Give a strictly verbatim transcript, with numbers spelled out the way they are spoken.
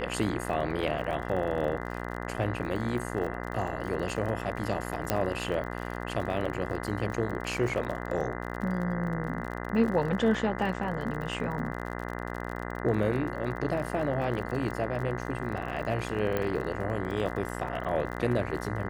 是一方面，然后穿什么衣服啊，有的时候还比较烦躁的是，上班了之后今天中午吃什么哦。嗯，因为我们这是要带饭的，你们需要吗？我们嗯不带饭的话，你可以在外面出去买，但是有的时候你也会烦哦，真的是今天